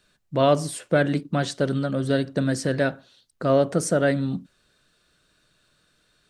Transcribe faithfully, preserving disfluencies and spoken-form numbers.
Bazı Süper Lig maçlarından özellikle mesela Galatasaray